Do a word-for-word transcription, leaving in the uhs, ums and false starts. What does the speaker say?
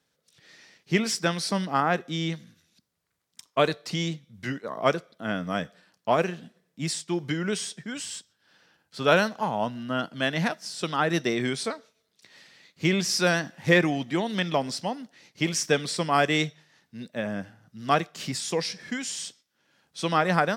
Hils dem som er i Artibu, Art, nei, Aristobulus hus. Så det er en annen menighet som er i det huset. Hils Herodion, min landsmann. Hils dem som er i eh, Narkissors hus, som er i Herren.